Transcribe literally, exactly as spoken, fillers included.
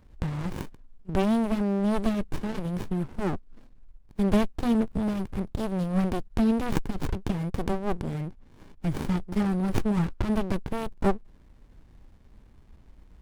but bringing them neither tidings nor hope. And there came at length an evening when they turned their steps again to the woodland, and sat down once more under the great oak